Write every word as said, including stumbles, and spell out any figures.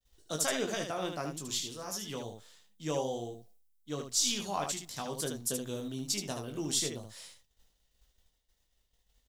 呃，蔡英文开始担任党主席的时候，他是有有有计划去调整整个民进党的路线哦。